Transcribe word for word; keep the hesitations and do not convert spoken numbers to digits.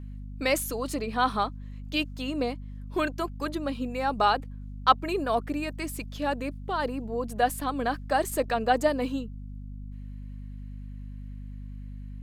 ਮੈਂ ਸੋਚ ਰਿਹਾ ਹਾਂ ਕੀ ਕੀ ਮੈਂ ਹੁਣ ਤੋਂ ਕੁੱਝ ਮਹੀਨਿਆਂ ਬਾਅਦ ਆਪਣੀ ਨੌਕਰੀ ਅਤੇ ਸਿੱਖਿਆ ਦੇ ਭਾਰੀ ਬੋਝ ਦਾ ਸਾਹਮਣਾ ਕਰ ਸਕਾਂਗਾ ਜਾਂ ਨਹੀਂ।